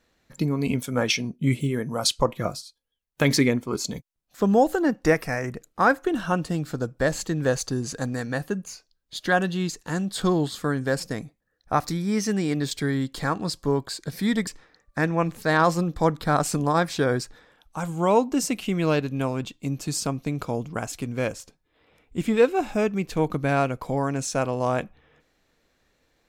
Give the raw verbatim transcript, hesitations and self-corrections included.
acting on the information you hear in Rust podcasts. Thanks again for listening. For more than a decade, I've been hunting for the best investors and their methods, strategies, and tools for investing. After years in the industry, countless books, a few digs, and one thousand podcasts and live shows, I've rolled this accumulated knowledge into something called Rask Invest. If you've ever heard me talk about a core and a satellite,